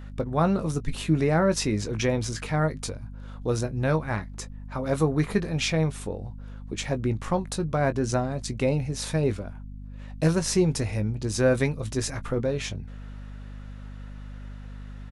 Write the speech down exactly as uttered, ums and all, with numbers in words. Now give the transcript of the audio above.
But one of the peculiarities of James's character was that no act, however wicked and shameful, which had been prompted by a desire to gain his favour, ever seemed to him deserving of disapprobation.